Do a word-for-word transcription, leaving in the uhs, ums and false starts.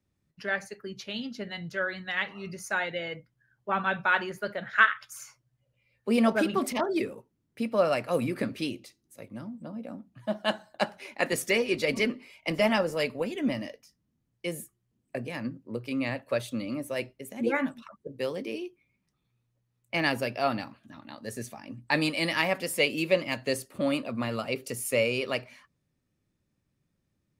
drastically change? And then during that, you decided, wow, my body is looking hot. Well, you know, Let people me- tell you, people are like, oh, you compete. It's like, no, no, I don't. At the stage, I didn't. And then I was like, wait a minute. Is, again, looking at questioning, is like, is that yeah. even a possibility? And I was like, oh, no, no, no, this is fine. I mean, and I have to say, even at this point of my life, to say, like,